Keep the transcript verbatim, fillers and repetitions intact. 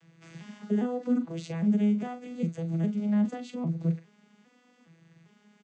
Leopoldo și Andrei Gabrieliță, bună dimineața și mă bucur